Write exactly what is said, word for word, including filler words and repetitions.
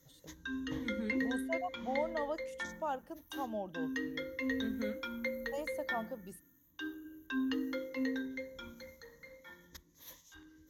Hı hı. Buse de Bornova Küçük Park'ın tam orada oturuyor. Hı hı. Neyse kanka biz